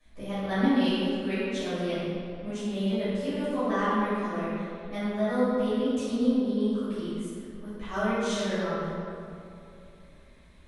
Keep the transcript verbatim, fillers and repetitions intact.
They had lemonade with grape jelly in it, which made it a beautiful lavender color, and little baby teeny weeny cookies with powdered sugar on them.